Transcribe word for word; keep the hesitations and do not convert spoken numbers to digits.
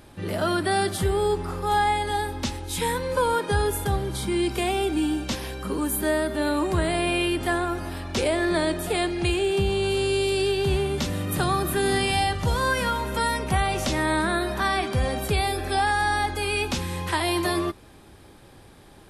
留得住快乐全部都送去给你，苦涩的味道变了甜蜜，从此也不用分开，相爱的天和地还能